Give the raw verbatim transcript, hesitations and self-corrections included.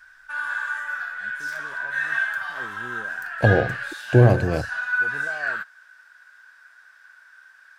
哦，多少度呀？我不知道。